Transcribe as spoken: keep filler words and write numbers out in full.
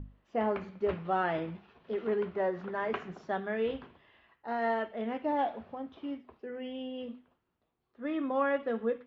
Sounds divine. It really does. Nice and summery. Uh, and I got one, two, three, three more of the whipped